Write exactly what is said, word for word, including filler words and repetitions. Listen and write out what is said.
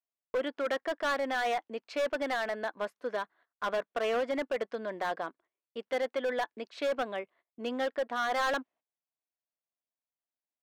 ഒരു തുടക്കക്കാരനായ നിക്ഷേപകനാണെന്ന വസ്തുത അവർ പ്രയോജനപ്പെടുത്തുന്നുണ്ടാകാം. ഇത്തരത്തിലുള്ള നിക്ഷേപങ്ങൾ നിങ്ങൾക്ക് ധാരാളം